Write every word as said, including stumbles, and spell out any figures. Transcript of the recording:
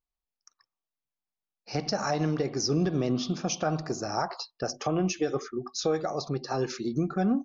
Hätte einem der gesunde Menschenverstand gesagt, dass tonnenschwere Flugzeuge aus Metall fliegen können?